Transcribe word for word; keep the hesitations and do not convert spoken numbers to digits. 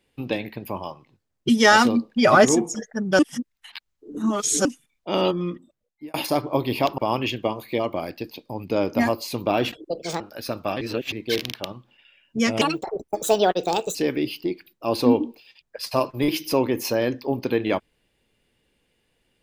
Denken vorhanden. Ja, also, wie äußert sich denn das? Ähm, ja, okay, ich habe in der spanischen Bank gearbeitet und äh, da ja. hat es zum Beispiel es ein Beispiel gegeben kann. Ja, ähm, Seniorität ist sehr wichtig. Also mhm. es hat nicht so gezählt unter den Jahren.